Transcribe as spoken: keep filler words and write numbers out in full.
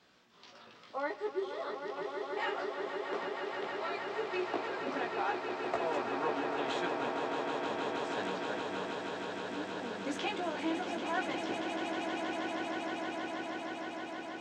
Or it could be him. Yeah. Or it could be him. Oh my God. Oh, the room you should have. This came to Alejandro's apartment.